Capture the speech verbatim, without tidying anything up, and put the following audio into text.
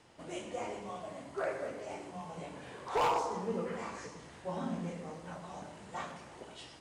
Big Daddy Mom and them, Great Great Daddy Mom and them, crossed the middle class. Well, honey, they wrote now called black boys.